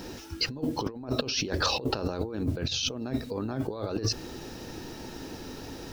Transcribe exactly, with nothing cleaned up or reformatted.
Hemokromatosiak jota dagoen pertsonak honakoa galdetzen du.